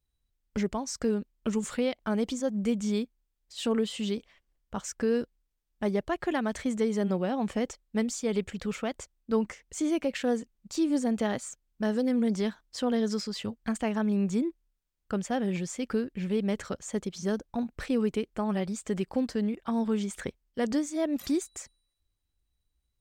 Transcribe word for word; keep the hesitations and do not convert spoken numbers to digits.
je pense que je vous ferai un épisode dédié sur le sujet parce que il bah, n'y a pas que la matrice d'Eisenhower en fait, même si elle est plutôt chouette. Donc si c'est quelque chose qui vous intéresse, bah, venez me le dire sur les réseaux sociaux, Instagram, LinkedIn. Comme ça, bah, je sais que je vais mettre cet épisode en priorité dans la liste des contenus à enregistrer. La deuxième piste,